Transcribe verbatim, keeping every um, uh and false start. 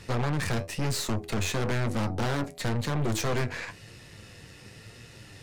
زمان خطی صبح تا شبه و بعد کم کم دچار